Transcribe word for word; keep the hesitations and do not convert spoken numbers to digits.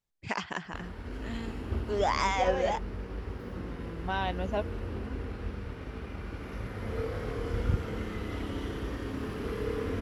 Ya ves. Mae, no es algo.